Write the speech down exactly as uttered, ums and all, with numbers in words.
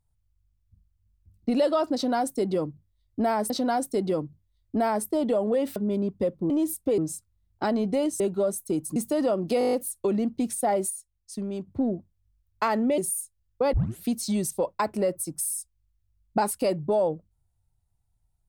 The Lagos National Stadium na National Stadium na stadium wey get many purpose, many space, and e dey Lagos State. The stadium get Olympic-sized swimming pool and maze wey dem fit use for athletics, basketball,